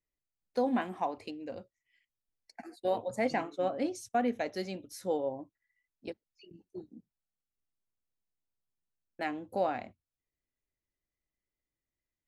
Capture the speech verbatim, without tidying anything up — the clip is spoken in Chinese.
都蛮好听的。想说，我才想说，诶 s p o t i f y 最近不错哦，有进步，难怪。